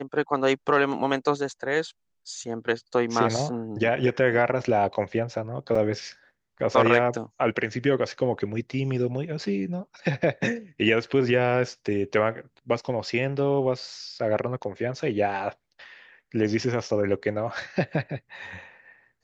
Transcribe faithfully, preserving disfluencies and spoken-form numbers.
Siempre cuando hay problemas, momentos de estrés, siempre estoy Sí, más... ¿no? mm, Ya, ya te agarras la confianza, ¿no? Cada vez. O sea, ya correcto. al principio así como que muy tímido, muy así, ¿no? Y ya después ya este, te va- vas conociendo, vas agarrando confianza y ya les dices hasta de lo que no.